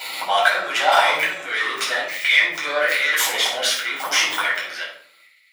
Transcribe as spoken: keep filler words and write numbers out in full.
म्हाका म्हज्या आयटम वळेरेंतल्यान कॅम्प्योर एयर फ्रेशनर स्प्रे कुशीक काडपाक जाय.